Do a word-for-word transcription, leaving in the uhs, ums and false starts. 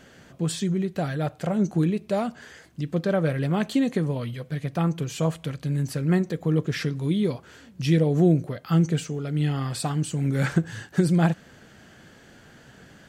possibilità e la tranquillità di poter avere le macchine che voglio, perché tanto il software tendenzialmente è quello che scelgo io, gira ovunque, anche sulla mia Samsung Smart.